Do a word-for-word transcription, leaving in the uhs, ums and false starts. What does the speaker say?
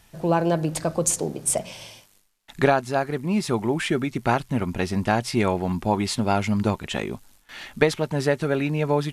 spektakularna bitka kod Stubice. Grad Zagreb nije se oglušio biti partnerom prezentacije o ovom povijesno važnom događaju. Besplatne zetove linije vozit